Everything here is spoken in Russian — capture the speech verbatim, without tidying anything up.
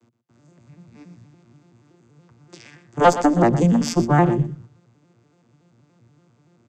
Просто Владимир Субарин.